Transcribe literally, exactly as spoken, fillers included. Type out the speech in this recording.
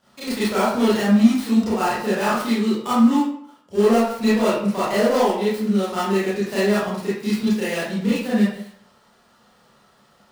Det spørgsmål er MeToo på vej til erhvervslivet, og nu ruller snebolden for alvor. Virksomheder fremlægger detaljer om sexisme-sager i medierne.